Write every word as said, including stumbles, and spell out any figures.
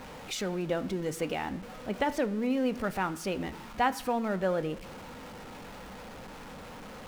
make sure we don't do this again. Like, that's a really profound statement. That's vulnerability.